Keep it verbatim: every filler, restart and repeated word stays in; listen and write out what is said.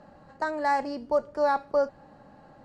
Tang lah ribut ke apa.